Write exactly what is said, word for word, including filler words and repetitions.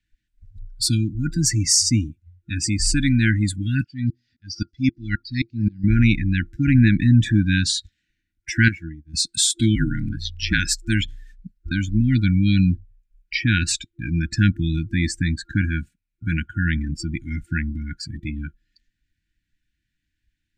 So what does he see? As he's sitting there, he's watching as the people are taking their money and they're putting them into this treasury, this storeroom, this chest. There's there's more than one chest in the temple that these things could have been occurring in, so the offering box idea.